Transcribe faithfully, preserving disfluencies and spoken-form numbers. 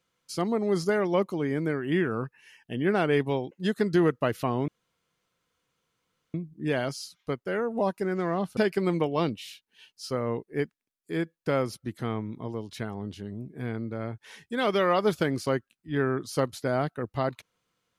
someone was there locally in their ear, and you're not able, you can do it by phone. Yes, but they're walking in their office, taking them to lunch. So it it does become a little challenging. And, uh, you know, there are other things like your Substack or podcast